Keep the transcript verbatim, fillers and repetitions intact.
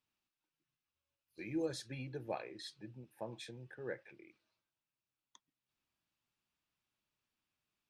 The U S B device didn't function correctly.